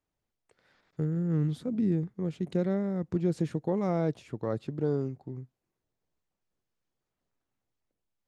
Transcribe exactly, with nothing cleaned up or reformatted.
Ah, eu não sabia. Eu achei que era, podia ser chocolate, chocolate branco.